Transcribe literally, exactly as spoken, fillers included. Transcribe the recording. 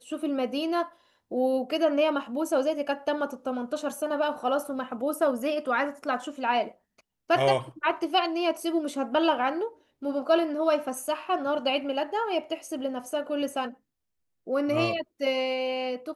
تشوف المدينة وكده ان هي محبوسة وزهقت، هي كانت تمت ال تمنتاشر سنة بقى وخلاص ومحبوسة وزهقت وعايزة تطلع تشوف العالم. فاتفقت اه. معاه اتفاق ان هي تسيبه مش هتبلغ عنه، وبقال ان هو يفسحها النهارده عيد ميلادها وهي بتحسب لنفسها كل سنة، وان هي اه. ت-